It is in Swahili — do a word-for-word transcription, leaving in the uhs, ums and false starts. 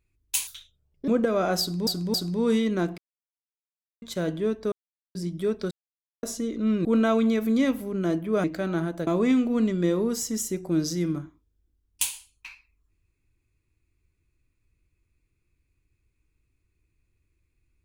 Muda wa asubuhi na cha joto joto kiasi nne. Kuna unyevunyevu na jua kana hata mawingu ni meusi siku nzima.